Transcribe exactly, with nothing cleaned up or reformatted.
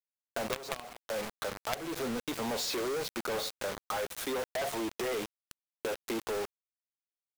And those are, uh, I believe, even more serious because um, I feel every day that people